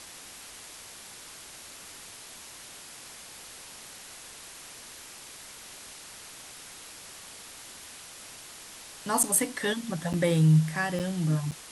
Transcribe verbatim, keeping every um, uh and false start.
Nossa, você canta também. Caramba.